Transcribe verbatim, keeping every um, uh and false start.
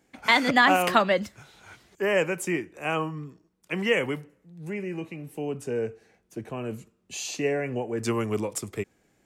And a nice um, comment. Yeah, that's it. Um, and yeah, we're really looking forward to to kind of sharing what we're doing with lots of people.